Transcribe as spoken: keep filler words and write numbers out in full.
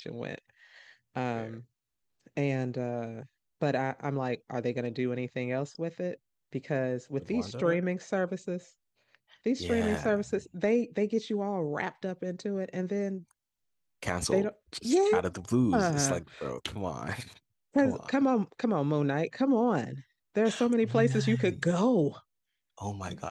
went. Um, yeah. and uh, but I, I'm like, are they going to do anything else with it? Because with, with these Wanda? streaming services, these yeah. streaming services, they they get you all wrapped up into it, and then cancel yeah. out of the blues. Uh, it's like, bro, come on. come on, come on, come on, Moon Knight, come on. There are so many places you could go. Oh my god.